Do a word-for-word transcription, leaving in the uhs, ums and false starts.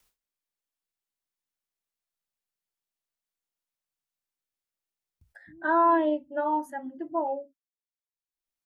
Ai, nossa, é muito bom.